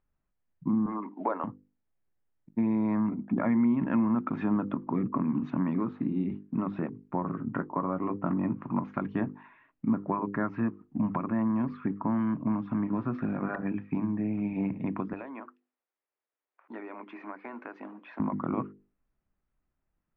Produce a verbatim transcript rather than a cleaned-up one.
Mm, bueno, eh, a mí en una ocasión me tocó ir con mis amigos y no sé, por recordarlo también, por nostalgia, me acuerdo que hace un par de años fui con unos amigos a celebrar el fin de, eh, pues, del año y había muchísima gente, hacía muchísimo calor.